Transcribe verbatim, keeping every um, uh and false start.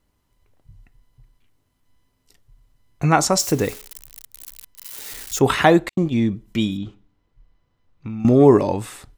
And that's us today. So how can you be more of